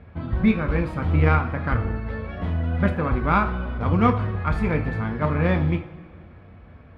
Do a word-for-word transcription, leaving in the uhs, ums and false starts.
bigarren zatia dakargu. Beste bari ba, lagunok, hasi gaitezen gaur ere mik